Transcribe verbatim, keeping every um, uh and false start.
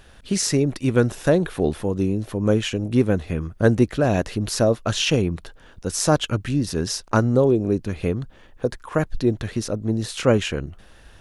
He seemed even thankful for the information given him, and declared himself ashamed that such abuses, unknowingly to him, had crept into his administration.